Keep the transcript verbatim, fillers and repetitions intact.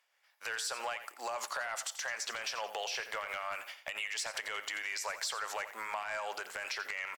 there's some, like, Lovecraft trans-dimensional bullshit going on, and you just have to go do these, like, sort of, like, mild adventure game